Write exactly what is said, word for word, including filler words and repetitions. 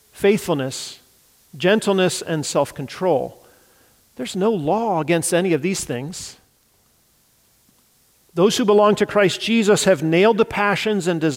faithfulness, gentleness, and self-control. There's no law against any of these things. Those who belong to Christ Jesus have nailed the passions and desires